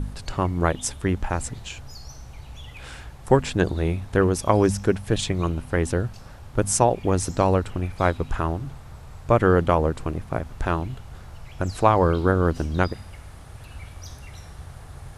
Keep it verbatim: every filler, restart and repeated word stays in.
to Tom Wright's free passage. Fortunately, there was always good fishing on the Fraser, but salt was a dollar twenty-five a pound, butter a dollar twenty-five a pound, and flour rarer than nugget.